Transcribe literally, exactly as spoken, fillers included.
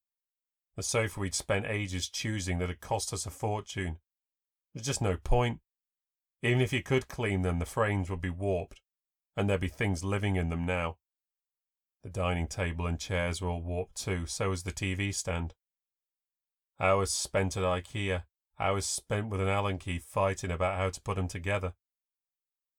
The sofa we'd spent ages choosing that had cost us a fortune. There's just no point. Even if you could clean them, the frames would be warped, and there'd be things living in them now. The dining table and chairs were all warped too, so was the T V stand. Hours spent at IKEA, hours spent with an Allen key fighting about how to put them together.